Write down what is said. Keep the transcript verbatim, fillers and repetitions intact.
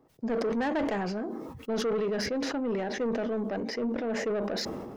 De tornada a casa, les obligacions familiars interrompen sempre la seva passió.